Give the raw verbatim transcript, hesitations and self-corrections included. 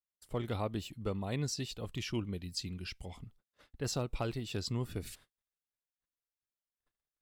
Folge habe ich über meine Sicht auf die Schulmedizin gesprochen. Deshalb halte ich es nur für